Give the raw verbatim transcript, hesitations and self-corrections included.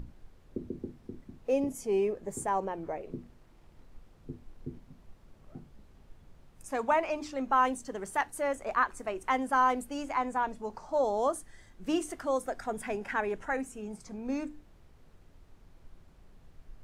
into the cell membrane. So when insulin binds to the receptors, it activates enzymes. These enzymes will cause vesicles that contain carrier proteins to move